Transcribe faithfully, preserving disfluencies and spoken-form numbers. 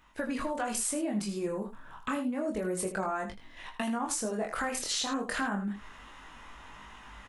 For behold, I say unto you, I know there is a God, and also that Christ shall come.